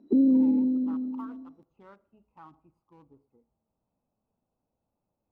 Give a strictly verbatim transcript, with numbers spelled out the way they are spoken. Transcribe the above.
Schools are part of the Cherokee County School District.